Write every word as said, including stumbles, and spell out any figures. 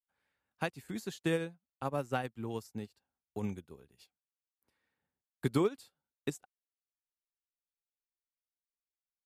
Halt die Füße still, aber sei bloß nicht ungeduldig. Geduld ist